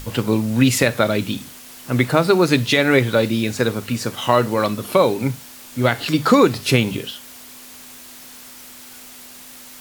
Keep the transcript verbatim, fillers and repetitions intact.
will reset that I D. And because it was a generated I D instead of a piece of hardware on the phone, you actually could change it.